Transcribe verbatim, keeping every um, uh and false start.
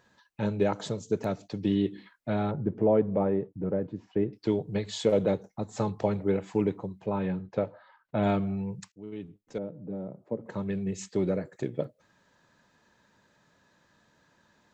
and the actions that have to be uh, deployed by the registry to make sure that at some point we are fully compliant uh, um, with uh, the forthcoming NIS two directive.